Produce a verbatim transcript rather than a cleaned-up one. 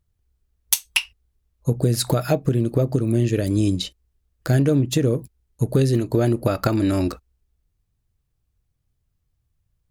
Okwezi kwa April nikuba kurimu enjura nyingi, kandi omu kiro okwezi nikuba nikwaka munonga.